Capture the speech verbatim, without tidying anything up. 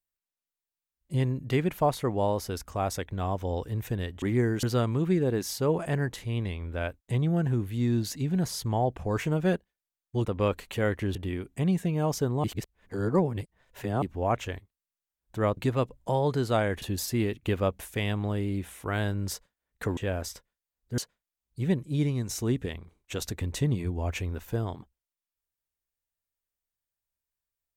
In David Foster Wallace's classic novel, Infinite Years, there's a movie that is so entertaining that anyone who views even a small portion of it will the book characters do anything else in life keep watching. Throughout, give up all desire to see it, give up family, friends, career. There's even eating and sleeping just to continue watching the film.